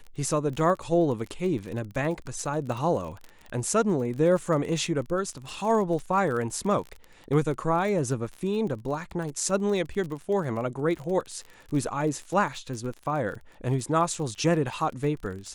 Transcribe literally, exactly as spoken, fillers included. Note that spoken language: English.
he saw the dark hole of a cave in a bank beside the hollow, and suddenly therefrom issued a burst of horrible fire and smoke, and with a cry as of a fiend a black knight suddenly appeared before him on a great horse, whose eyes flashed as with fire, and whose nostrils jetted hot vapors.